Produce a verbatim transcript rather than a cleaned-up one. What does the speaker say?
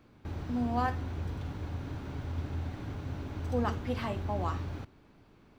มึงว่ากูรักพี่ไทยปะวะ